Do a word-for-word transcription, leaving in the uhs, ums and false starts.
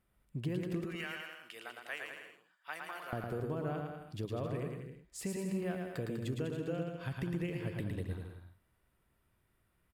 ᱜᱮᱞ ᱛᱩᱨᱩᱭᱟᱱ ᱜᱮᱞᱟᱝ ᱛᱟᱭᱚᱢ ᱟᱭᱢᱟ ᱨᱟᱡᱽ ᱫᱚᱨᱵᱟᱨᱟᱜ ᱡᱚᱜᱟᱣ ᱨᱮ ᱥᱮᱨᱮᱧ ᱨᱮᱭᱟᱜ ᱠᱟᱹᱨᱤ ᱡᱩᱫᱟᱹ ᱡᱩᱫᱟᱹ ᱦᱟᱹᱴᱤᱧ ᱨᱮ ᱦᱟᱹᱴᱤᱧ ᱞᱮᱱᱟ᱾